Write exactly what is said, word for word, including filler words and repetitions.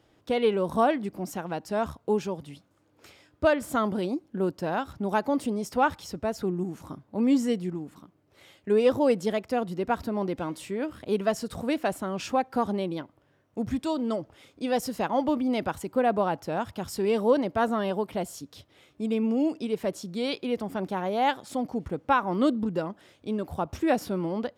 Quel est le rôle du conservateur aujourd'hui ? Paul Saint-Brie, l'auteur, nous raconte une histoire qui se passe au Louvre, au musée du Louvre. Le héros est directeur du département des peintures et il va se trouver face à un choix cornélien. Ou plutôt non, il va se faire embobiner par ses collaborateurs car ce héros n'est pas un héros classique. Il est mou, il est fatigué, il est en fin de carrière, son couple part en eau de boudin, il ne croit plus à ce monde